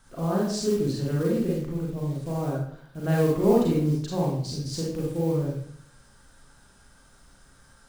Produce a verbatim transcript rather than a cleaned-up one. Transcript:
The iron sleepers had already been put upon the fire, and they were brought in with tongs and set before her.